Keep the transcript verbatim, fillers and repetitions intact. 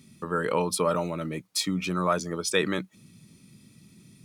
very old, so I don't want to make too generalizing of a statement.